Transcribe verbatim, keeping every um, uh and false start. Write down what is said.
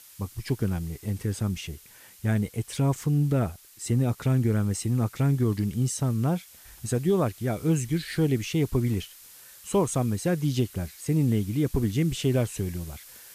Bak bu çok önemli, enteresan bir şey. Yani etrafında seni akran gören ve senin akran gördüğün insanlar mesela diyorlar ki ya Özgür şöyle bir şey yapabilir. Sorsam mesela diyecekler. Seninle ilgili yapabileceğin bir şeyler söylüyorlar.